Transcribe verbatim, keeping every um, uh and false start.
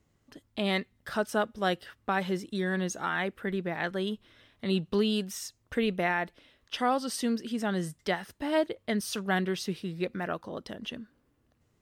and cuts up like by his ear and his eye pretty badly, and he bleeds pretty bad. Charles assumes he's on his deathbed and surrenders so he could get medical attention.